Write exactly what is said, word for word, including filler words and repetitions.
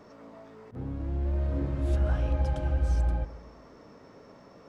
Flight test.